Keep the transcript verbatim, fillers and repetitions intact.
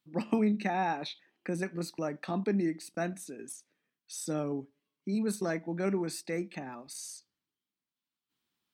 throwing cash because it was like company expenses. So he was like, we'll go to a steakhouse.